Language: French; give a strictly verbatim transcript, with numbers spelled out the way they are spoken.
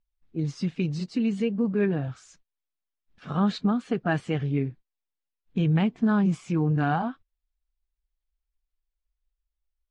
Il suffit d'utiliser Google Earth. Franchement, c'est pas sérieux. Et maintenant ici au nord?